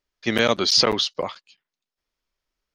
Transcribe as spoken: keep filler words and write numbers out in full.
Primaire de South Park.